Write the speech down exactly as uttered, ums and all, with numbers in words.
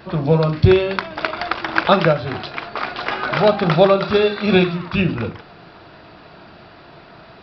Votre volonté engagée, votre volonté irréductible.